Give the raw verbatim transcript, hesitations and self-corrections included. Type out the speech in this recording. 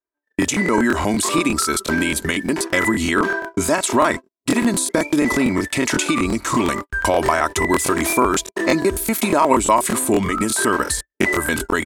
Did you know your home's heating system needs maintenance every year? That's right. Get it inspected and cleaned with Kittredge Heating and Cooling. Call by October thirty-first and get fifty dollars off your full maintenance service. It prevents breakdowns